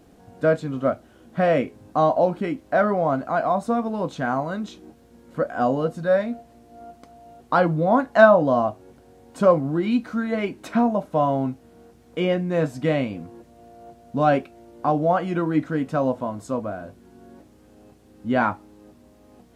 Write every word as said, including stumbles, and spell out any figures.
Dutch Angel Drive. Hey, uh, okay, everyone, I also have a little challenge for Ella today. I want Ella to recreate telephone in this game. Like, I want you to recreate telephone so bad. Yeah.